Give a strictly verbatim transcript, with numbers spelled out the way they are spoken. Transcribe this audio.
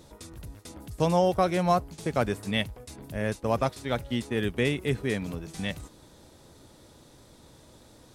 そのおかげもあってかですね、えー、と私が聞いているベイ エフエム のですね